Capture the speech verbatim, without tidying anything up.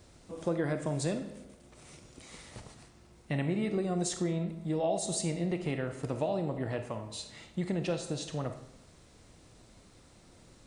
Plug your headphones in, and immediately on the screen you'll also see an indicator for the volume of your headphones. You can adjust this to one of